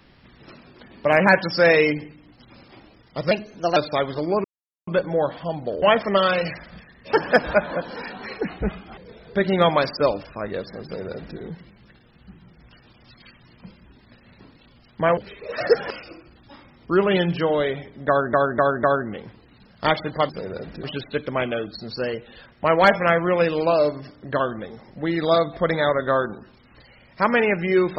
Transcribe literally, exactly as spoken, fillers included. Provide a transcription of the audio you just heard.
But I have to say, I think the last I was a little bit more humble. My wife and I, picking on myself, I guess I say that too. My really enjoy gar- gar- gar- gardening. I actually probably say that too. Let's just stick to my notes and say, my wife and I really love gardening. We love putting out a garden. How many of you,